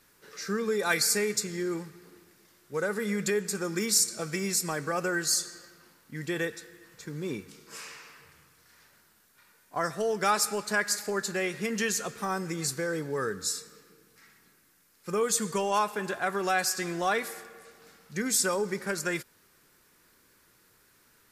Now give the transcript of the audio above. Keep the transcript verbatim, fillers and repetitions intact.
Truly I say to you, whatever you did to the least of these my brothers, you did it to me. Our whole gospel text for today hinges upon these very words. For those who go off into everlasting life, do so because they